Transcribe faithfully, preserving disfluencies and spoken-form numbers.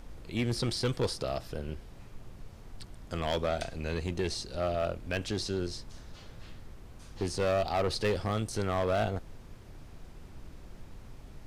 even some simple stuff and and all that. And then he just uh, mentions his his uh, out-of-state hunts and all that.